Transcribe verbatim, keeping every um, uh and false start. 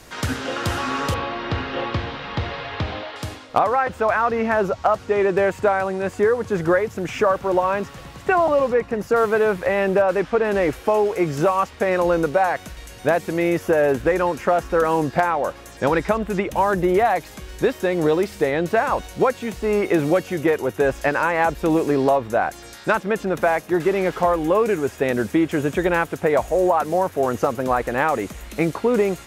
All right, so Audi has updated their styling this year, which is great. Some sharper lines, still a little bit conservative, and uh, they put in a faux exhaust panel in the back. That to me says they don't trust their own power. Now when it comes to the R D X, this thing really stands out. What you see is what you get with this, and I absolutely love that. Not to mention the fact you're getting a car loaded with standard features that you're going to have to pay a whole lot more for in something like an Audi, including